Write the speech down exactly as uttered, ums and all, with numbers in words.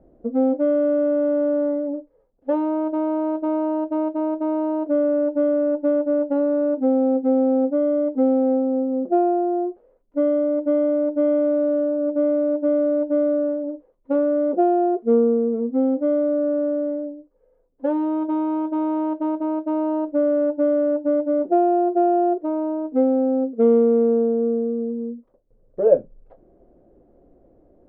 Brilliant.